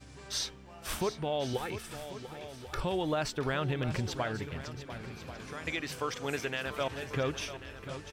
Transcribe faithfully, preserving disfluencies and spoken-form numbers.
football life coalesced around him and conspired against him. Trying to get his first win as an N F L head coach.